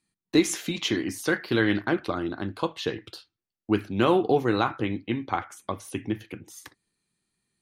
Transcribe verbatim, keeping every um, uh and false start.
This feature is circular in outline and cup-shaped, with no overlapping impacts of significance.